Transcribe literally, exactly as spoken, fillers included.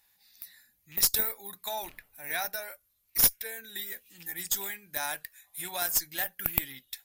Mister Woodcourt rather sternly rejoined that he was glad to hear it.